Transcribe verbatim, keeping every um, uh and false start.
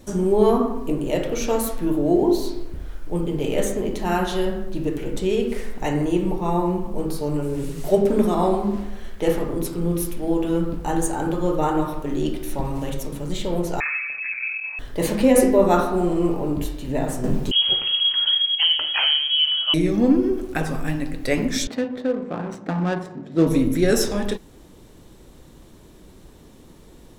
Nur im Erdgeschoss Büros und in der ersten Etage die Bibliothek, ein Nebenraum und so einen Gruppenraum, der von uns genutzt wurde. Alles andere war noch belegt vom Rechts- und Versicherungsamt, der Verkehrsüberwachung und diversen. Also eine Gedenkstätte war es damals, so wie wir es heute